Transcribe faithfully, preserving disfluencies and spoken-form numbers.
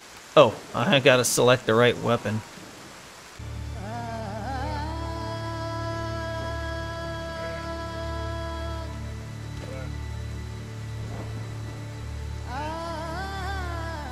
Oh, I gotta select the right weapon.